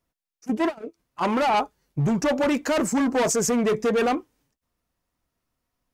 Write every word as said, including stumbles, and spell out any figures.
সুতরাং আমরা দুটো পরীক্ষার ফুল প্রসেসিং দেখতে পেলাম।